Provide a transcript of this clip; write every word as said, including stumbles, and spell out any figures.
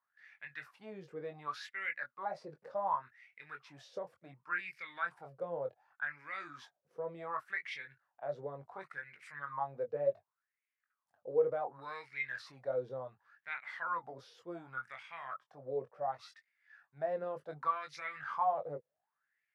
and diffused within your spirit a blessed calm in which you softly breathed the life of God and rose from your affliction as one quickened from among the dead. Or what about worldliness, he goes on, that horrible swoon of the heart toward Christ. Men after God's own heart have